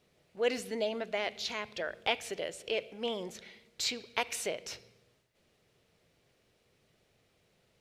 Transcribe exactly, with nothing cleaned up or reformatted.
What is the name of that chapter? Exodus. It means to exit.